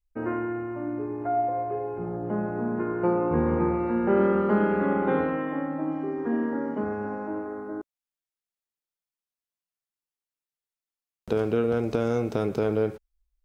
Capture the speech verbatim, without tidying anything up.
Dun, dun, dun, dun, dun, dun, dun.